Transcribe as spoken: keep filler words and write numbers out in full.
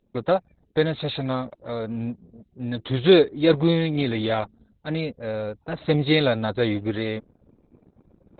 그다 penetration 나 투즈 여군이려야 아니 다 셈제라 나자 유그레